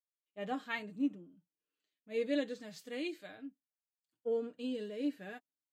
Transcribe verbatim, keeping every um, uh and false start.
ja, dan ga je het niet doen. Maar je wil er dus naar streven om in je leven